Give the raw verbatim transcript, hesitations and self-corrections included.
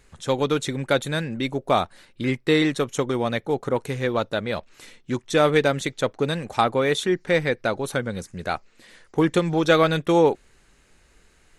적어도 지금까지는 미국과 일대일 접촉을 원했고 그렇게 해왔다며 육자회담식 접근은 과거에 실패했다고 설명했습니다. 볼튼 보좌관은 또